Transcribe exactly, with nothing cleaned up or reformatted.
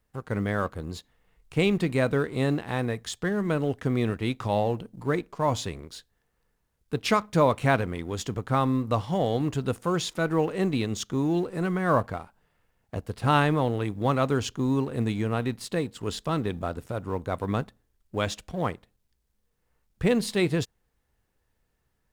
African Americans came together in an experimental community called Great Crossings. The Choctaw Academy was to become the home to the first federal Indian school in America. At the time, only one other school in the United States was funded by the federal government, West Point. Penn State